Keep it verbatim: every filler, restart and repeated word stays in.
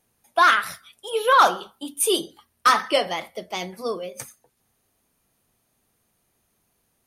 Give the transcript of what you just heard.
bach i roi i ti ar gyfer dy ben-blwydd.